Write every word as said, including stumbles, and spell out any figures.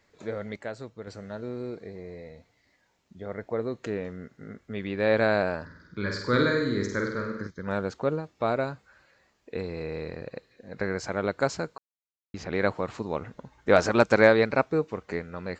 Digo, en mi caso personal, eh, yo recuerdo que m- mi vida era la escuela y estar esperando que se terminara la escuela para eh, regresar a la casa y salir a jugar fútbol, ¿no? Iba a hacer la tarea bien rápido porque no me